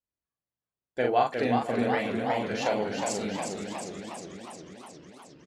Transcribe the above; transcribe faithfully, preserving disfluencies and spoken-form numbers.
They walked in from the rain, all dishevelled and steaming.